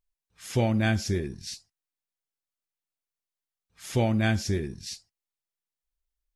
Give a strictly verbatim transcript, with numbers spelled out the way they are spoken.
furnaces, furnaces.